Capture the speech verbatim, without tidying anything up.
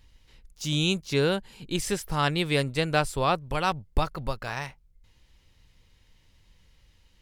चीन च इस स्थानी व्यंजन दा सोआद बड़ा बकबका ऐ।